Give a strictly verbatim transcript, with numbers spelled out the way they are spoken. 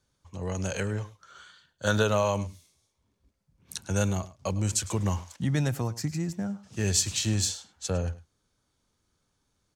around that area. And then um, and then uh, I moved to Goodna. You've been there for like six years now? Yeah, six years. So